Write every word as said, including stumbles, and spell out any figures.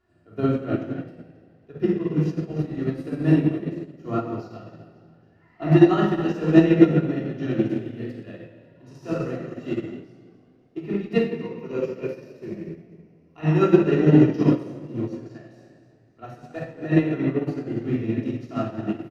of those graduating, the people who supported you in so many ways throughout your studies. I'm delighted that so many of them have made the journey to be here today and to celebrate your achievements. It can be difficult for those closest to you. I know that they all rejoice in your success, but I suspect many of them will also be breathing a deep sigh of relief